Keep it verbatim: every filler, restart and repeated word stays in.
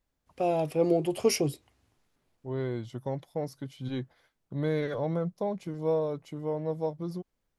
pas vraiment d'autre chose. Oui, je comprends ce que tu dis. Mais en même temps, tu vas, tu vas en avoir besoin.